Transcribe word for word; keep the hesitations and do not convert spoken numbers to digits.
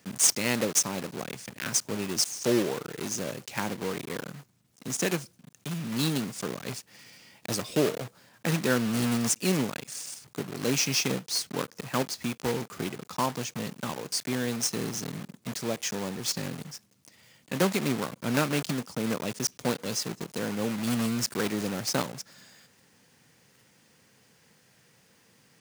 and stand outside of life and ask what it is for is a category error. Instead of a meaning for life as a whole, I think there are meanings in life. Good relationships, work that helps people, creative accomplishment, novel experiences, and intellectual understandings. Now, don't get me wrong. I'm not making the claim that life is pointless or that there are no meanings greater than ourselves.